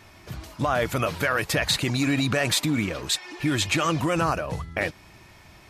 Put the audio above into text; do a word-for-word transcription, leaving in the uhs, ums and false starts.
Live from the Veritex Community Bank Studios, here's John Granato and